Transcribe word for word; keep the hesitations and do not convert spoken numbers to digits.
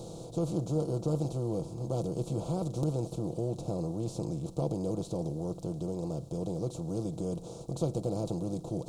So if you're, dri- you're driving through, uh, rather, if you have driven through Old Town recently, you've probably noticed all the work they're doing on that building. It looks really good. Looks like they're going to have some really cool